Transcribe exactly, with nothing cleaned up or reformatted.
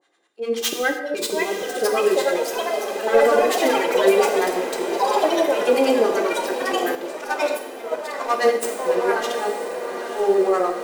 In short, it's one of the revolutions that a revolution of greatest magnitude, beginning in the little strip of the Comments on the whole world.